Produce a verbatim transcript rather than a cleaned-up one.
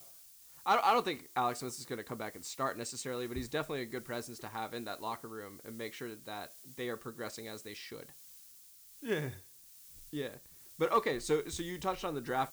I don't, I don't think Alex Smith is going to come back and start necessarily, but he's definitely a good presence to have in that locker room and make sure that they are progressing as they should. Yeah. Yeah. But okay, so so you touched on the draft